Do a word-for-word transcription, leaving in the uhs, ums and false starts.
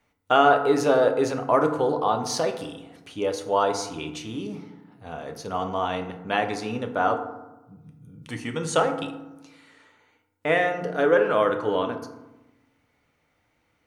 uh, is a is an article on Psyche, P S Y C H E. Uh, it's an online magazine about the human psyche. And I read an article on it.